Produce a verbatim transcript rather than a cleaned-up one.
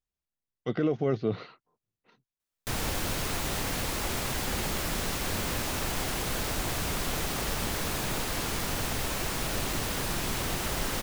¿Por qué lo fuerzo?